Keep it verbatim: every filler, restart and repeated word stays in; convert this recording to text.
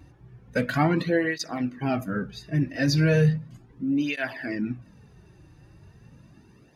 The commentaries on Proverbs and Ezra Nehemiah